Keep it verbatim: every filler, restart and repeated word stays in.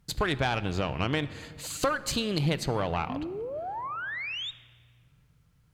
It's pretty bad on his own. I mean, thirteen hits were allowed.